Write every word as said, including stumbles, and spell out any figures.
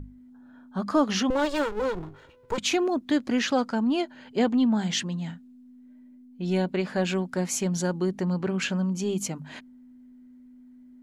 «А как же моя мама? Почему ты пришла ко мне и обнимаешь меня?» «Я прихожу ко всем забытым и брошенным детям,